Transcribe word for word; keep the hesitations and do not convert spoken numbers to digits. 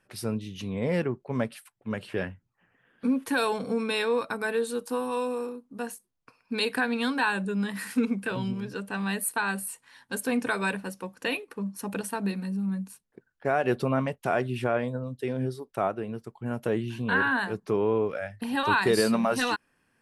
precisando de dinheiro? Como é que, como é que é? Então, o meu, agora eu já tô bas- meio caminho andado, né? Então Uhum. já tá mais fácil. Mas tu entrou agora faz pouco tempo? Só pra saber, mais ou menos. Cara, eu tô na metade já, ainda não tenho resultado, ainda tô correndo atrás de dinheiro. Eu Ah, tô, é, eu tô querendo relaxa, umas, di- relaxa.